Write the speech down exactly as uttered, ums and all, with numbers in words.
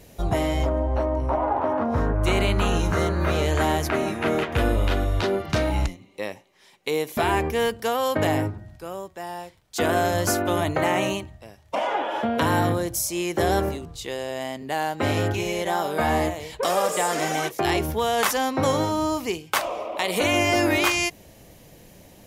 Didn't even realize we were broken. Yeah. If I could go back, go back just for a night, yeah, I would see the future and I'd make it alright. Oh darling, if life was a movie, I'd hear it.